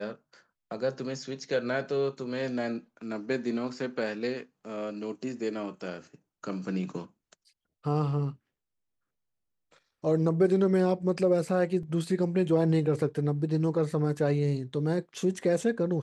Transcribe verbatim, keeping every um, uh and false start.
यार, अगर तुम्हें स्विच करना है तो तुम्हें नब्बे दिनों से पहले नोटिस देना होता है कंपनी को। हाँ हाँ। और नब्बे दिनों में आप मतलब ऐसा है कि दूसरी कंपनी ज्वाइन नहीं कर सकते, नब्बे दिनों का समय चाहिए ही, तो मैं स्विच कैसे करूँ?